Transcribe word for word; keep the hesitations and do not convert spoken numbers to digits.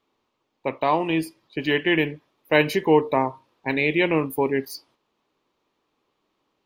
The town is situated in Franciacorta, an area known for its